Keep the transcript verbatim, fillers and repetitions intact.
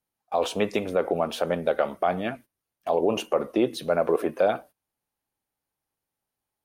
Als mítings de començament de campanya, alguns partits van aprofitar